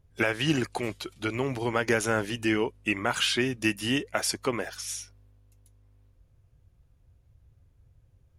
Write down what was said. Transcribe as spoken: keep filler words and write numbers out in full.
La ville compte de nombreux magasins vidéo et marchés dédiés à ce commerce.